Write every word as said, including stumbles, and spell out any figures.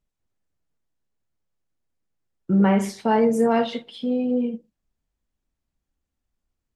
Mas faz, eu acho que